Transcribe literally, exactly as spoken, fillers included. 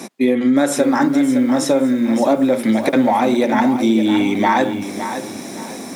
مثلا عندي مثلا مقابلة في مكان معين، عندي ميعاد